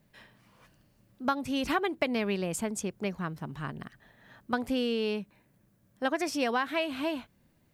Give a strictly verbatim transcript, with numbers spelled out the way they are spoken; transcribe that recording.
บางทีถ้ามันเป็นใน relationship ในความสัมพันธ์อะบางทีเราก็จะเชียร์ว่าให้ให้